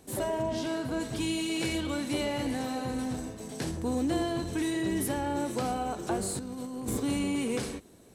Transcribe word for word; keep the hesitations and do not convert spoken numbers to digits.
Je veux qu'il revienne pour ne plus avoir à souffrir.